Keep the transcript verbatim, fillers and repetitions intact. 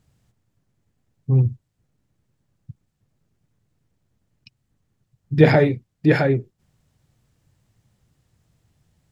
مم. دي حقيقة، دي حقيقة.